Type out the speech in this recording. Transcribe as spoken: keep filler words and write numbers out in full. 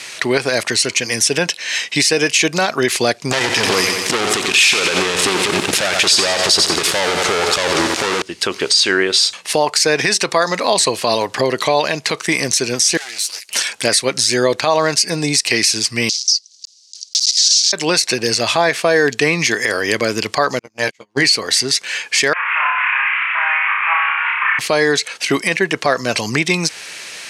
with after such an incident. He said it should not reflect negatively. I don't think it should. I mean, I think, in fact, just the opposite. They followed protocol. They reported. They took it serious. Falk said his department also followed protocol and took the incident seriously. That's what zero tolerance in these cases means. Listed as a high fire danger area by the Department of Natural Resources, sheriff fires through interdepartmental meetings